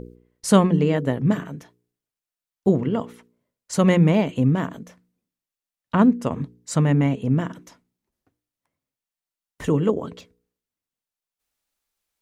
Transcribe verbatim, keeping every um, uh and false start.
som leder Mad. Olof, som är med i Mad. Anton, som är med i Mad. Prolog.